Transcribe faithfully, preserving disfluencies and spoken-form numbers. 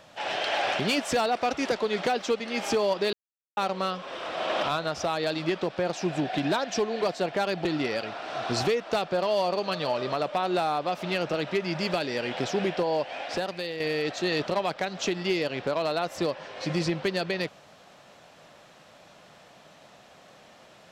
Inizia la partita con il calcio d'inizio del Parma. Anasai all'indietro per Suzuki, lancio lungo a cercare Bellieri, svetta però Romagnoli, ma la palla va a finire tra i piedi di Valeri, che subito serve, trova Cancellieri, però la Lazio si disimpegna bene.